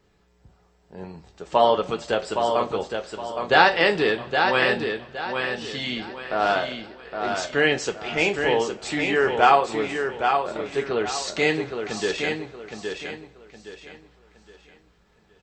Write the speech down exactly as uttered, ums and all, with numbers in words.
and to follow the footsteps of his uncle. That ended that when, ended that when he uh, uh, experienced a painful two-year bout with a particular skin condition.